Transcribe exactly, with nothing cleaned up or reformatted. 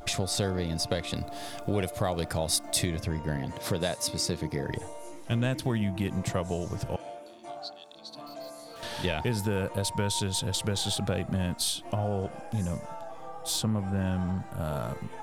actual survey inspection would have probably cost two to three grand for that specific area. And that's where you get in trouble with all yeah is the asbestos asbestos abatements. All, you know, some of them uh